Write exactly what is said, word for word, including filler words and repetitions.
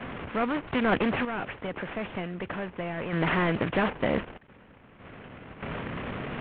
Robbers do not interrupt their profession because they are in the hands of justice.